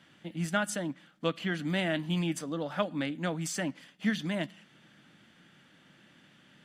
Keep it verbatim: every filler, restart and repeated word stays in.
He's not saying, look, here's man, he needs a little helpmate. No, he's saying, here's man,